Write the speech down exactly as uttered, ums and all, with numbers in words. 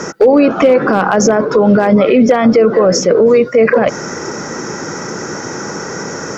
Uwiteka azatunganya ibyanjye rwose Uwiteka